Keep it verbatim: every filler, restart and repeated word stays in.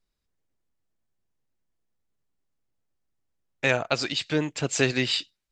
Ja, also ich bin tatsächlich